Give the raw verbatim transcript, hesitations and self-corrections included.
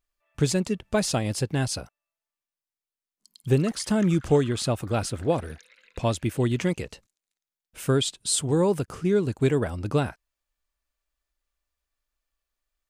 Presented by Science at NASA. The next time you pour yourself a glass of water, pause before you drink it. First, swirl the clear liquid around the glass.